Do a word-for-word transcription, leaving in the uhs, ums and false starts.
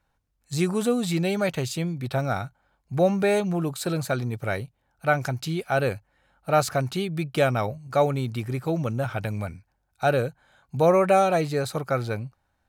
जिगुजौ जिनै मायथाइसिम बिथाङा बम्बे मुलुगसोलोंसालिनिफ्राय रांखान्थि आरो राजखान्थि बिगियानआव गावनि डिग्रीखौ मोननो हादोंमोन आरो बड़ौदा रायजो सरकारजों